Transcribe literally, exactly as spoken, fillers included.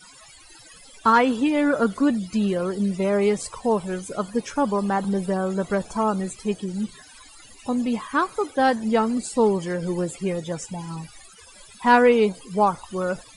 I hear a good deal in various quarters of the trouble Mademoiselle Le Breton is taking on behalf of that young soldier who was here just now, Harry Warkworth.